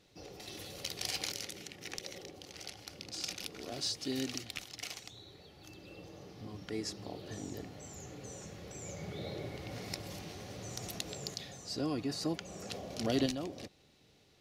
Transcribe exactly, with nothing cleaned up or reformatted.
It's rusted little baseball pendant. So I guess I'll write a note.